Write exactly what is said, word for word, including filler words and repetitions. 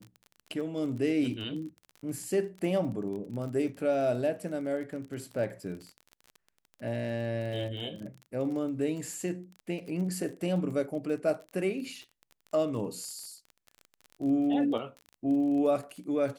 que eu mandei uhum. em, em setembro. Mandei para Latin American Perspectives. É, uhum. Eu mandei em setembro, em setembro, vai completar três anos. O, é, o, o,